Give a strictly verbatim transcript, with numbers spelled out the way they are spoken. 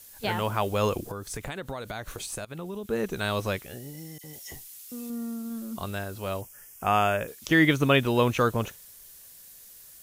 Yeah. I don't know how well it works. They kind of brought it back for seven a little bit, and I was like, eh, mm. on that as well. Uh, Kiri gives the money to the loan shark. Loan shark